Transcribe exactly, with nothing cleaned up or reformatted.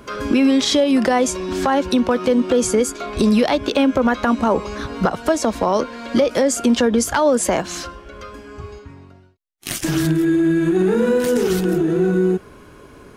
We will share you guys five important places in U I T M Pematang Pauh. But first of all, let us introduce ourselves.